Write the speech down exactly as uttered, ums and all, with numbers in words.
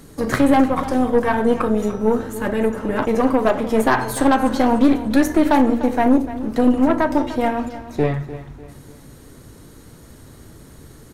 C'est très important, regardez comme il est beau, sa belle couleur. Et donc on va appliquer ça sur la paupière mobile de Stéphanie. Stéphanie, donne-moi ta paupière. Tiens.